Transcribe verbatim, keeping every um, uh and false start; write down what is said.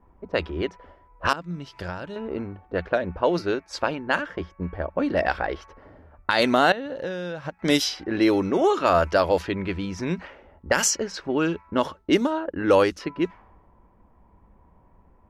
weitergeht, haben mich gerade in der kleinen Pause zwei Nachrichten per Eule erreicht. Einmal äh, hat mich Leonora darauf hingewiesen, dass es wohl noch immer Leute gibt,